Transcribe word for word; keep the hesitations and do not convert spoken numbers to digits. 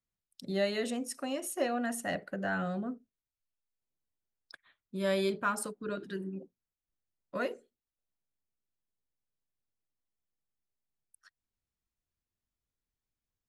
E aí a gente se conheceu nessa época da AMA. E aí ele passou por outras. Oi?